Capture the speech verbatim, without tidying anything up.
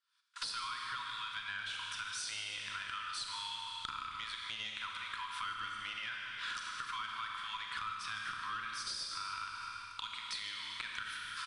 So I currently live in Nashville, Tennessee, and I own a small uh, music media company called Five Breath Media. We provide high quality content for artists uh, looking to get their